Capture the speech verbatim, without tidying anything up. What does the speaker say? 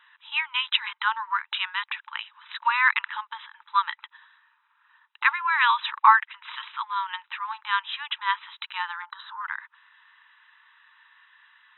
Here nature had done her work geometrically, with square and compass and plummet. Everywhere else her art consists alone in throwing down huge masses together in disorder.